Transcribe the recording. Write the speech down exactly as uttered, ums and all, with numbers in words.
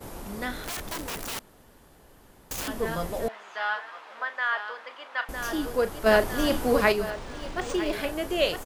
ꯊꯤ ꯀꯣꯠꯄ ꯂꯦꯞꯄꯨ ꯍꯥꯏꯌꯨ꯫ ꯃꯁꯤ ꯍꯩꯅꯗꯦ꯫